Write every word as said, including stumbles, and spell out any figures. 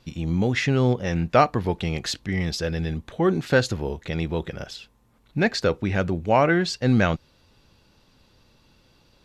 the emotional and thought-provoking experience that an important festival can evoke in us. Next up, we have the waters and mountains.